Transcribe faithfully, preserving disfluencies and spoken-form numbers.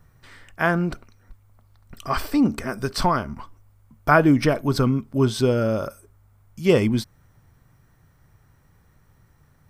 And I think at the time, Badou Jack was a was uh yeah he was